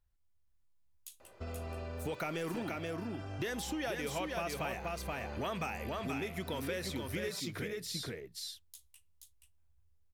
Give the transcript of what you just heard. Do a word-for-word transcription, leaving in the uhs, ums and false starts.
For Cameroon, Cameroon, them suya the hot pass fire, pass fire. One by one, will make you confess your village secrets.